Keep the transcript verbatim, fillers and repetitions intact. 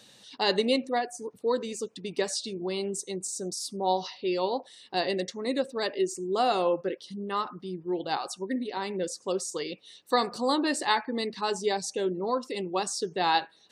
Uh, the main threats for these look to be gusty winds and some small hail, uh, and the tornado threat is low, but it cannot be ruled out. So we're going to be eyeing those closely. From Columbus, Ackerman, Kosciuszko, north and west of that,